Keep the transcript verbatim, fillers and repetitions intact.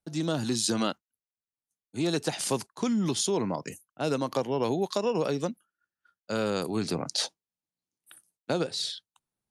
قادمة للزمان، هي اللي تحفظ كل الصور الماضية. هذا ما قرره وقرره أيضا آه ويل دورانت. لا بأس.